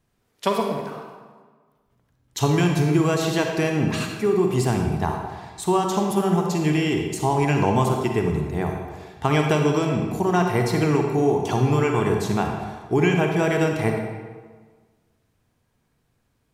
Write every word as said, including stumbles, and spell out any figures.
정석호입니다. 전면 등교가 시작된 학교도 비상입니다. 소아 청소년 확진율이 성인을 넘어섰기 때문인데요. 방역당국은 코로나 대책을 놓고 격론을 벌였지만 오늘 발표하려던 대...